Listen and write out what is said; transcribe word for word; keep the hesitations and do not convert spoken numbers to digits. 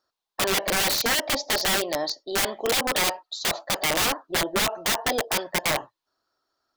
En la creació d'aquestes eines hi han col·laborat Softcatalà i el blog d'Apple en català.